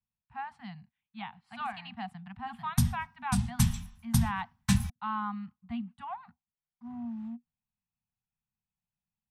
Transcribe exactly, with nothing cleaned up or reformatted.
person. Yeah, like so a skinny person, but a person. The fun fact about Billies is that um they don't